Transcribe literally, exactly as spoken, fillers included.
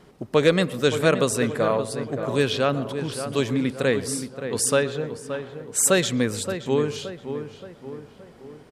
O pagamento das verbas em causa ocorreu já no decurso de dois mil e treze, ou seja, seis meses depois